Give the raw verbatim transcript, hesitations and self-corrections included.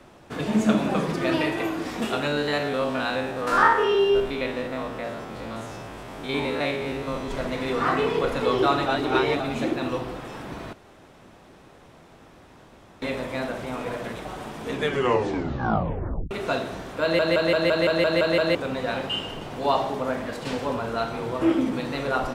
Pensamos un poco giganteschi. A me da già arrivo a tapi कहते हैं और क्या फेमस यही रहता है कि कुछ करने के लिए होता है ऊपर से लॉकडाउन है कल जमाने भी नहीं सकते हम लोग ये करके ना दफियां वगैरह कर इतने भी लोग कल कल कल करने जा रहे हैं वो आपको बड़ा इंटरेस्टिंग होगा मजेदार भी होगा मिलते हैं फिर आपसे